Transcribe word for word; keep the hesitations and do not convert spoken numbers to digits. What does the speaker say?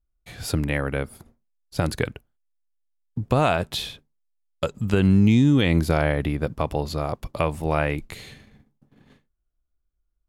some narrative. Sounds good. But the new anxiety that bubbles up of like,